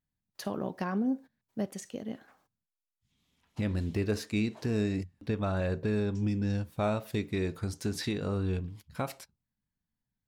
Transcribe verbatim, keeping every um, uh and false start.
tolv år gammel. Hvad der sker der? Jamen det der skete, det var, at min far fik konstateret kræft.